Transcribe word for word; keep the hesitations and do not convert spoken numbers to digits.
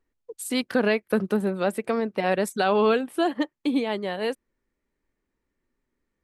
Sí, correcto. Entonces, básicamente abres la bolsa y añades